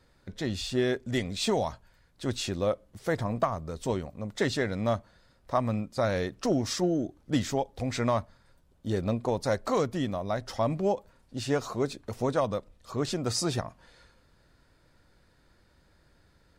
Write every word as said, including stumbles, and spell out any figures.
这些领袖啊，就起了非常大的作用。那么这些人呢，他们在著书立说，同时呢，也能够在各地呢来传播一些和佛教的核心的思想。